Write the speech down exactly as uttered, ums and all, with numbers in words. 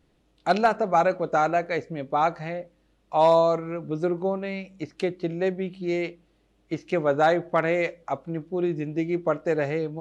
अल्लाह तबारक व तआला का इसमें पाक है और बुज़ुर्गों ने इसके चिल्ले भी किए, इसके वज़ाइफ पढ़े, अपनी पूरी ज़िंदगी पढ़ते रहे।